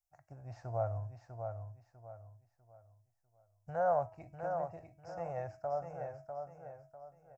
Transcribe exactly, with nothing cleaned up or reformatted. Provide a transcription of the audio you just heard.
Aqui diz Subaru, diz Subaru, diz Subaru, diz Subaru. Não, aqui, não, aqui, sim, é isso que estava a dizer, estava a dizer, estava a dizer.